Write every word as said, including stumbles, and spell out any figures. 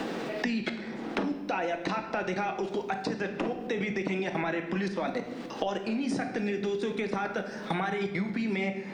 थूकता या थाकता देखा, उसको अच्छे से ठोकते भी देखेंगे हमारे पुलिस वाले। और इन्हीं सख्त निर्देशों के साथ हमारे यूपी में